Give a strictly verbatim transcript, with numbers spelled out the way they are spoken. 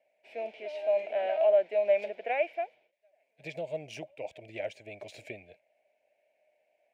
Filmpjes van uh, alle deelnemende bedrijven. Het is nog een zoektocht om de juiste winkels te vinden.